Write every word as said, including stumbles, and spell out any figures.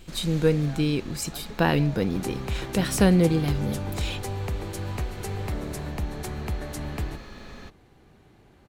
C'est une bonne idée ou c'est pas une bonne idée. Personne ne lit l'avenir.